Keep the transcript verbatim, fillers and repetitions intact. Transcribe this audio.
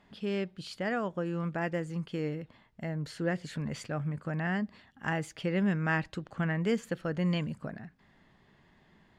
که بیشتر آقایون بعد از اینکه صورتشون اصلاح میکنن از کرم مرطوب کننده استفاده نمیکنن.